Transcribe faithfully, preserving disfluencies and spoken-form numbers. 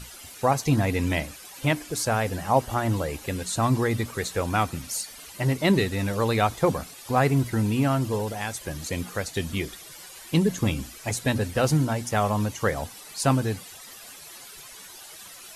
Frosty night in May, camped beside an alpine lake in the Sangre de Cristo Mountains, and it ended in early October, gliding through neon gold aspens in Crested Butte. In between, I spent a dozen nights out on the trail, summited